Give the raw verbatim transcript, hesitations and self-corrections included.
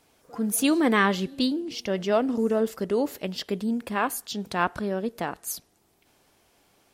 Cun siu menaschi pign sto Gion Rudolf Caduff en scadin cass tschentar prioritads.